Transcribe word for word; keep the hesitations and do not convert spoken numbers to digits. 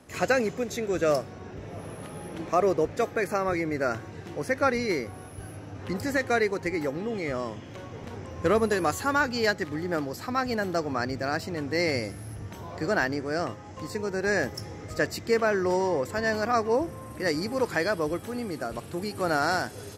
가장 이쁜 친구죠. 바로 넓적백 사마귀입니다. 어, 색깔이 민트 색깔이고 되게 영롱해요. 여러분들 막 사마귀한테 물리면 뭐 사마귀 난다고 많이들 하시는데 그건 아니고요. 이 친구들은 진짜 직계발로 사냥을 하고 그냥 입으로 갉아 먹을 뿐입니다. 막 독이 있거나